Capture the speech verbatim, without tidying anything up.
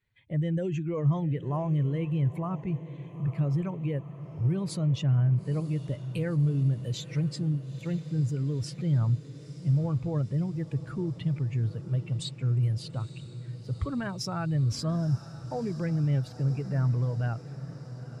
And then those you grow at home get long and leggy and floppy because they don't get real sunshine. They don't get the air movement that strengthens, strengthens their little stem. And more important, they don't get the cool temperatures that make them sturdy and stocky. So put them outside in the sun. Only bring them in if it's going to get down below about